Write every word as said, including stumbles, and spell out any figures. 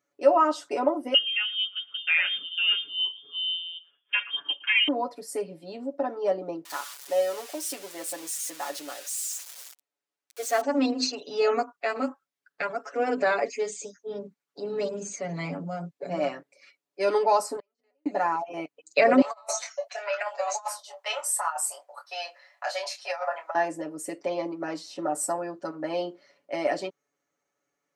Eu acho que eu não vejo um outro ser vivo para me alimentar, né? Eu não consigo ver essa necessidade mais. Exatamente, e é uma, é uma, é uma crueldade, assim, imensa, né? Uma, é, eu não gosto nem de lembrar, é, eu, eu não gosto, eu também não gosto de pensar, assim, porque a gente que ama animais, né? Você tem animais de estimação, eu também, é, a gente